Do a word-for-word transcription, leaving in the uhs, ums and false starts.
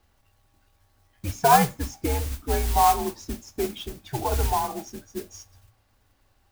Besides the standard gray model of SidStation, two other models exist.